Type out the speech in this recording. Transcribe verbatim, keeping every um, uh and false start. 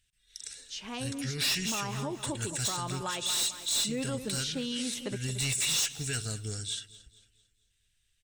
Change my whole cooking from like noodles and cheese for the des fiches couverts d'ardoise.